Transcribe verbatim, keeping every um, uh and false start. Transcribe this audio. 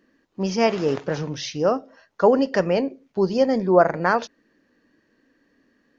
Misèria i presumpció que únicament podien enlluernar els